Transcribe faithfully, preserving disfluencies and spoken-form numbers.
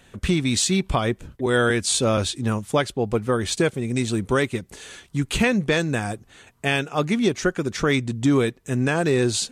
P V C pipe where it's uh, you know flexible but very stiff and you can easily break it. You can bend that, and I'll give you a trick of the trade to do it, and that is